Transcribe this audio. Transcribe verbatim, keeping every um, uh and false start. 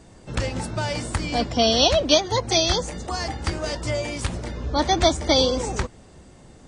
Okay, get the taste. What do I taste? What is this taste?